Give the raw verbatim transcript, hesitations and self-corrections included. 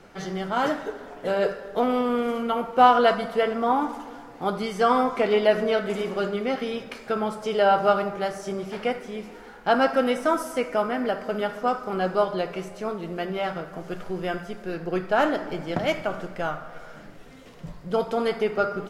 En général, euh, on en parle habituellement en disant quel est l'avenir du livre numérique, commence-t-il à avoir une place significative. À ma connaissance, c'est quand même la première fois qu'on aborde la question d'une manière qu'on peut trouver un petit peu brutale et directe, en tout cas, dont on n'était pas coutume.